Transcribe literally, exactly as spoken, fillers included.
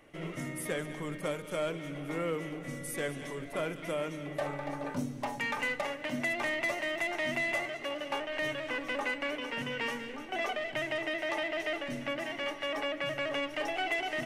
Sen kurtar Tanrım, sen kurtar Tanrım.